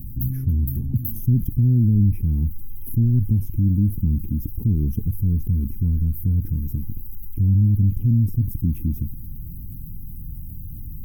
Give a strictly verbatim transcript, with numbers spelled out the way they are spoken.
Travel. Soaked by a rain shower, four dusky leaf monkeys pause at the forest edge while their fur dries out. There are more than ten subspecies of